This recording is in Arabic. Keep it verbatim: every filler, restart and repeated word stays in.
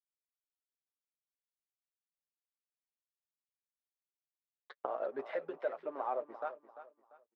آه، بتحب انت الافلام العربي صح؟